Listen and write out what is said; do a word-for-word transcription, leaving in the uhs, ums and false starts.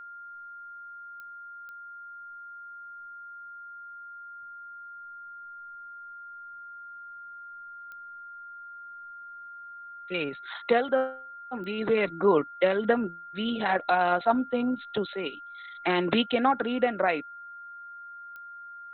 Place. Tell them we were good. Tell them we had uh, some things to say, and we cannot read and write.